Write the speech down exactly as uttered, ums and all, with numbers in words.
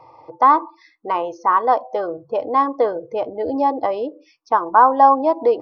Tát, này Xá Lợi Tử, thiện nam tử, thiện nữ nhân ấy, chẳng bao lâu nhất định